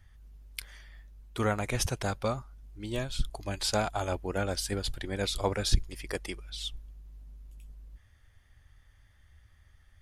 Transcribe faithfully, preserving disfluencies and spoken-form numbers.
Durant aquesta etapa, Mies començà a elaborar les seves primeres obres significatives.